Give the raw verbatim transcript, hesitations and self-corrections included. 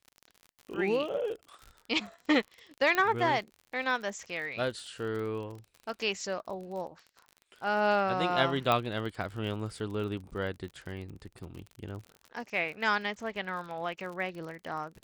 Read. What? They're not really? that. They're not that scary. That's true. Okay, so a wolf. Uh. I think every dog and every cat for me, unless they're literally bred to train to kill me. You know. Okay, no, and it's like a normal, like a regular dog.